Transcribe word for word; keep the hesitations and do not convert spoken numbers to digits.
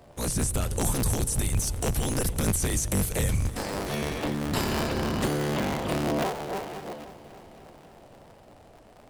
Was is dat? Ochtendgodsdienst op honderd punt zes F M.